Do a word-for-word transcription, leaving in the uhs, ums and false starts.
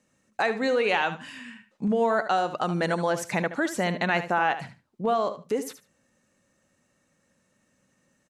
I really am more of a minimalist kind of person. And I thought, well, this